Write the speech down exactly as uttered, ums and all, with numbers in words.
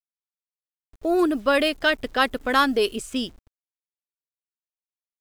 हून बड़े घट्ट घट्ट पढ़ांदे इस्सी